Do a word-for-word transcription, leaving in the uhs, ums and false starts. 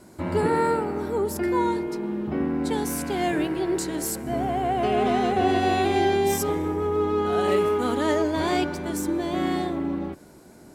Girl who's caught just staring into space. I thought I liked this man.